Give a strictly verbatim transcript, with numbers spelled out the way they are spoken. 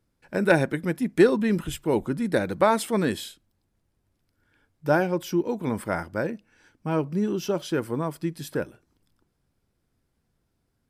En daar heb ik met die Pilbeam gesproken, die daar de baas van is. Daar had Sue ook wel een vraag bij, maar opnieuw zag ze er vanaf die te stellen.